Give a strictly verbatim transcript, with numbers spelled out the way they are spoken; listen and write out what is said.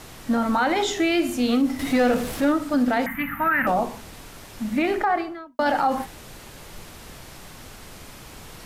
Normale Schuhe sind für fünfunddreißig Euro. Will Karina aber auf